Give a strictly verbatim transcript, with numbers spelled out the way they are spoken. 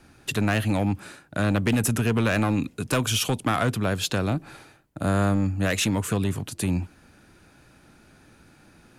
Je de neiging om uh, naar binnen te dribbelen en dan telkens een schot maar uit te blijven stellen. Um, ja, ik zie hem ook veel liever op de tien.